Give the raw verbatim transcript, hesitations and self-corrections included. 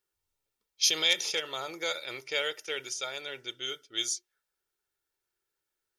She made her manga and character designer debut with